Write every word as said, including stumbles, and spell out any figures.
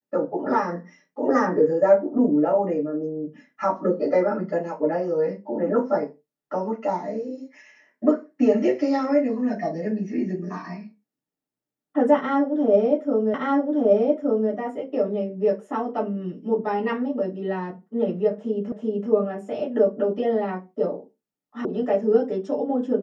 Kiểu cũng làm cũng làm kiểu thời gian cũng đủ lâu để mà mình học được những cái mà mình cần học ở đây rồi ấy. Cũng đến lúc phải có một cái bước tiến tiếp theo ấy, nếu không là cảm thấy là mình sẽ bị dừng lại. Thật ra ai cũng thế, thường người ai cũng thế, thường người ta sẽ kiểu nhảy việc sau tầm một vài năm ấy, bởi vì là nhảy việc thì thì thường là sẽ được đầu tiên là kiểu học những cái thứ ở cái chỗ môi trường